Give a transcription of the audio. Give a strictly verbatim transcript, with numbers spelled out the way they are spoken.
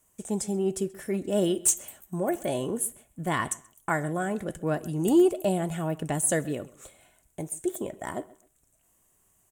to continue to create more things that are aligned with what you need and how I can best serve you. And speaking of that,